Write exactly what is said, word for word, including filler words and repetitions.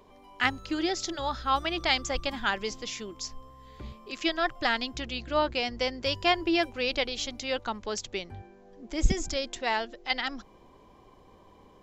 I'm curious to know how many times I can harvest the shoots. If you're not planning to regrow again, then they can be a great addition to your compost bin. This is day twelve and I'm